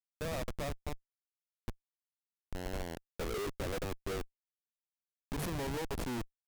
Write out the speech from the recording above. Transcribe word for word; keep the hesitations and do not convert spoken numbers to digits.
الموضوع بسيط.